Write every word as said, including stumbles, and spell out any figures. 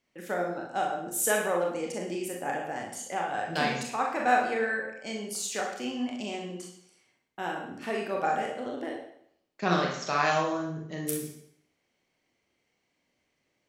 from um, several of the attendees at that event. Uh, nice. Can you talk about your instructing and um, how you go about it a little bit? Kind of like style and, and